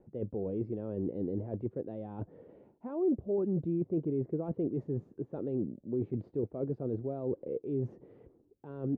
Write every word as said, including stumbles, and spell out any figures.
their boys, you know, and, and, and how different they are. How important do you think it is, because I think this is something we should still focus on as well, is um,